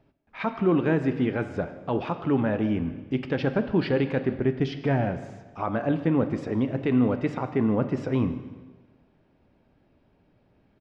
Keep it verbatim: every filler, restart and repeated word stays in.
حقل الغاز في غزة أو حقل مارين اكتشفته شركة بريتش غاز عام ألف وتسعمائة وتسعة وتسعين.